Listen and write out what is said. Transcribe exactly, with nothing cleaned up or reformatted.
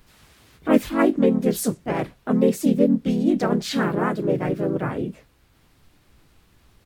Roedd rhaid mynd i'r swper, ond wnes i ddim byd ond siarad, meddai fy wraig.